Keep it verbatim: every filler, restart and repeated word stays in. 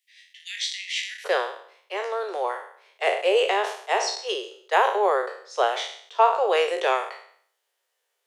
to watch the short film and learn more at a f s p dot org slash talk away the dark.